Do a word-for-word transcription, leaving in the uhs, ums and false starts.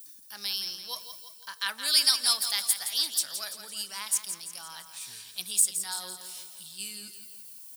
I mean, what, I really don't know if that's the answer. What, what are you asking me, God? Sure. And he said, no, you